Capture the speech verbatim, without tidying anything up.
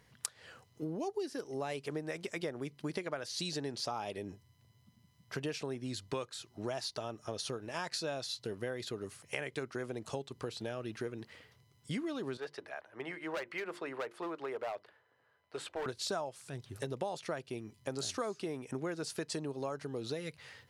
What was it like? I mean, again, we we think about a season inside, and traditionally these books rest on, on a certain axis. They're very sort of anecdote-driven and cult of personality-driven. You really resisted that. I mean, you, you write beautifully, you write fluidly about the sport itself. Thank you. And the ball striking and the Thanks. stroking and where this fits into a larger mosaic.